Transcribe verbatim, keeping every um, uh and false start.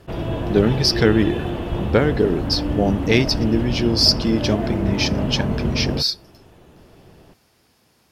During his career, Bergerud won eight individual ski jumping national championships.